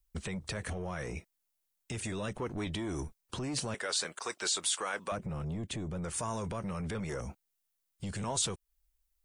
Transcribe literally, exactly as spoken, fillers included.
Think Tech Hawaii. If you like what we do, please like us and click the subscribe button on YouTube and the follow button on Vimeo. You can also